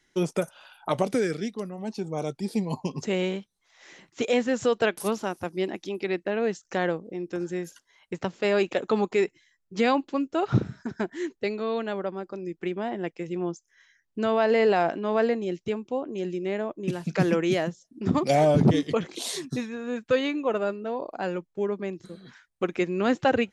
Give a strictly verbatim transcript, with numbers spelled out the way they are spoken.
Está, aparte de rico, no manches, baratísimo. Sí, sí, esa es otra cosa también. Aquí en Querétaro es caro, entonces está feo y caro. Como que llega un punto, tengo una broma con mi prima en la que decimos, no vale la, no vale ni el tiempo, ni el dinero, ni las calorías, ¿no? Ah, ok. Porque dices, estoy engordando a lo puro menso, porque no está rico